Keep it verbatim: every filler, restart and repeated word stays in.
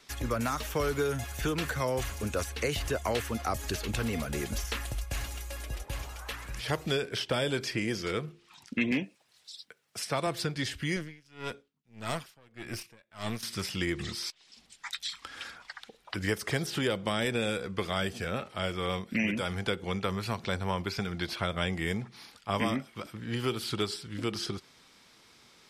Über Nachfolge, Firmenkauf und das echte Auf und Ab des Unternehmerlebens. Ich habe eine steile These. Mhm. Startups sind die Spielwiese, Nachfolge ist der Ernst des Lebens. Jetzt kennst du ja beide Bereiche, also mhm. mit deinem Hintergrund, da müssen wir auch gleich nochmal ein bisschen im Detail reingehen. Aber mhm. wie würdest du das, wie würdest du das